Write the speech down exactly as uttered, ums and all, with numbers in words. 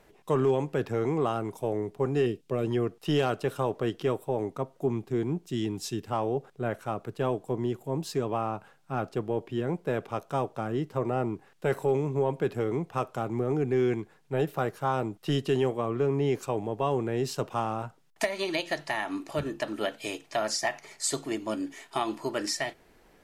ก็รวมไปถึงลานของพลเอกประยุทธ์ที่อาจจะเข้าไปเกี่ยวข้องกับกลุ่มทุนจีนสีเทาและข้าพเจ้าก็มีความเชื่อว่าอาจจะบ่เพียงแต่พรรคก้าวไกลเท่านั้นแต่คงรวมไปถึงพรรคการเมืองอื่นๆในฝ่ายค้านที่จะยกเอาเรื่องนี้เข้ามาเว้าในสภาแต่อย่างไรก็ตามพลตำรวจเอกต่อศักดิ์สุขวิมลรองผู้บัญชา